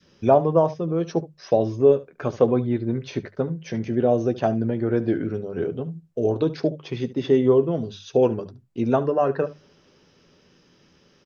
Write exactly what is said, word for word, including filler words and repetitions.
İrlanda'da aslında böyle çok fazla kasaba girdim çıktım. Çünkü biraz da kendime göre de ürün arıyordum. Orada çok çeşitli şey gördüm ama sormadım. İrlandalı arkadaş